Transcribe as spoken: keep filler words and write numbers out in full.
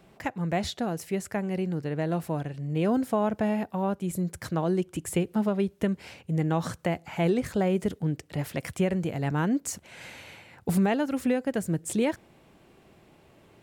Hat man am besten als Fußgängerin oder Velofahrer Neonfarben an. Die sind knallig, die sieht man von weitem. In der Nacht helle Kleider und reflektierende Elemente. Auf dem Velo darauf schauen, dass man das Licht